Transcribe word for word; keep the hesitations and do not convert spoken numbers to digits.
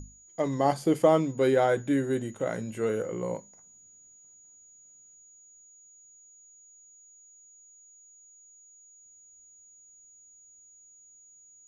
a massive fan, but yeah, I do really quite enjoy it a lot.